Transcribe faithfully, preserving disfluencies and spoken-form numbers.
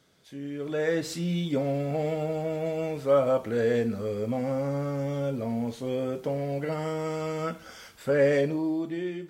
Sur les sillons à pleine main, lance ton grain, fais-nous du